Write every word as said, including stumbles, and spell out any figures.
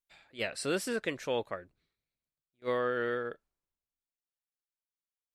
Yeah, so this is a control card. Your